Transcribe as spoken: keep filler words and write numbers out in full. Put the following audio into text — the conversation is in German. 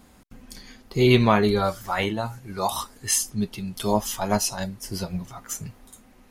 Der ehemalige Weiler Loch ist mit dem Dorf Wallersheim zusammengewachsen.